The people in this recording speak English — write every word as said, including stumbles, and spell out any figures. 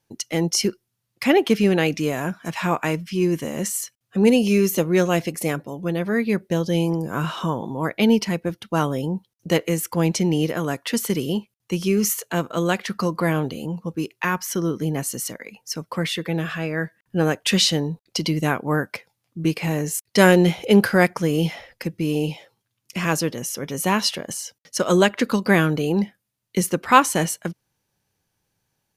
And to kind of give you an idea of how I view this, I'm going to use a real life example. Whenever you're building a home or any type of dwelling that is going to need electricity, the use of electrical grounding will be absolutely necessary. So of course, you're going to hire an electrician to do that work, because done incorrectly could be hazardous or disastrous. So electrical grounding is the process of